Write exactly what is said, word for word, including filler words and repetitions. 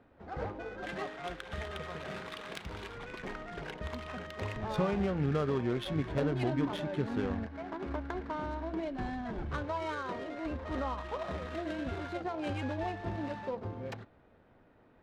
서인이 형 누나도 열심히 캔을 목욕시켰어요. 처음에는 아가야 이거 이쁘다. 어, 세상에 이게 너무 이쁘게 생겼어.